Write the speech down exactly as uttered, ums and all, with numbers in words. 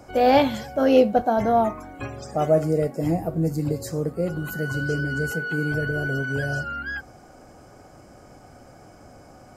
तो ये बता दो आप। पापा जी रहते हैं अपने जिले छोड़ के दूसरे जिले में, जैसे टीरी गढ़वाल हो गया,